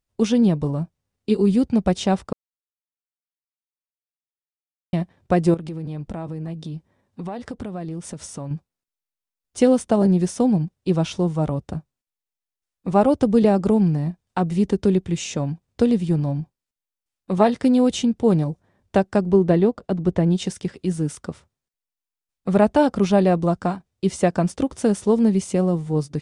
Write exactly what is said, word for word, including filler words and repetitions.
уже не было, и уютно почавкав подергиванием правой ноги, Валька провалился в сон. Тело стало невесомым и вошло в ворота. Ворота были огромные, обвиты то ли плющом, то ли вьюном. Валька не очень понял, так как был далек от ботанических изысков. Врата окружали облака, и вся конструкция словно висела в воздухе.